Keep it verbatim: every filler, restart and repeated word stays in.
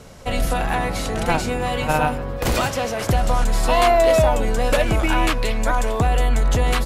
Ready for action, think she ready for. Watch as I step on the scene. This how we live, no acting, not a wet in the dreams.